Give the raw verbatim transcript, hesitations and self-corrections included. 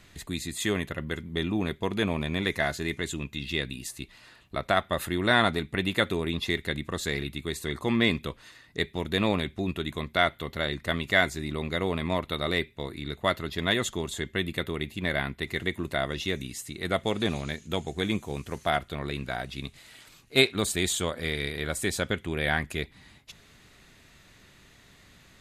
perquisizioni tra Belluno e Pordenone nelle case dei presunti jihadisti. La tappa friulana del predicatore in cerca di proseliti, questo è il commento. E Pordenone il punto di contatto tra il kamikaze di Longarone morto ad Aleppo il quattro gennaio scorso e il predicatore itinerante che reclutava jihadisti, e da Pordenone dopo quell'incontro partono le indagini. E lo stesso è, la stessa apertura è anche